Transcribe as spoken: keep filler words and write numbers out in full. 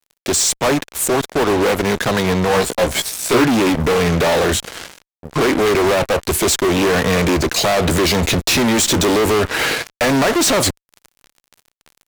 despite fourth quarter revenue coming in north of thirty-eight billion dollars. Great way to wrap up the fiscal year, Andy. The cloud division continues to deliver, and Microsoft's